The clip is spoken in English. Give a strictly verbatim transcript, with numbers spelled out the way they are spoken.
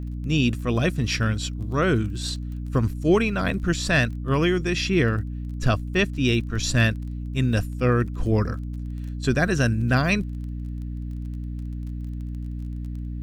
need for life insurance rose from forty-nine percent earlier this year to fifty-eight percent in the third quarter. So that is a nine